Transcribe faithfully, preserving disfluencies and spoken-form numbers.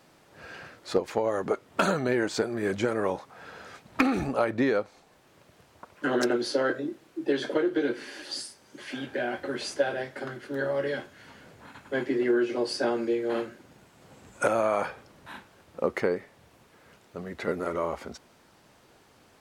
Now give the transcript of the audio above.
so far, but Meir sent me a general idea. Norman, I'm sorry. There's quite a bit of feedback or static coming from your audio. Might be the original sound being on. Uh, okay. Let me turn that off. And